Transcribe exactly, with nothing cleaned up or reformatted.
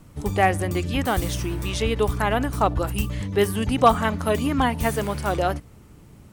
خوب در زندگی دانشجویی ویژه دختران خوابگاهی به زودی با همکاری مرکز مطالعات